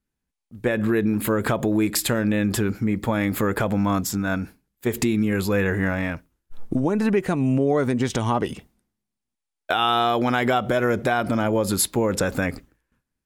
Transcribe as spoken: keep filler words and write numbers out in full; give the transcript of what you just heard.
bedridden for a couple weeks turned into me playing for a couple months, and then fifteen years later, here I am. When did it become more than just a hobby? Uh, when I got better at that than I was at sports, I think.